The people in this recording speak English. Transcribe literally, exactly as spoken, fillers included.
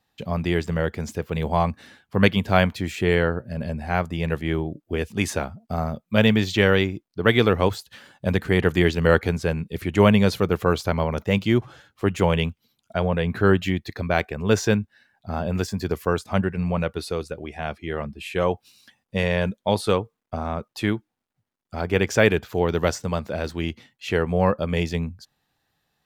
on Dear Americans, Tiffany Huang, for making time to share and, and have the interview with Lisa. Uh, my name is Jerry, the regular host and the creator of Dear Americans. And if you're joining us for the first time, I want to thank you for joining. I want to encourage you to come back and listen uh, and listen to the first one hundred one episodes that we have here on the show. And also uh, to uh, get excited for the rest of the month as we share more amazing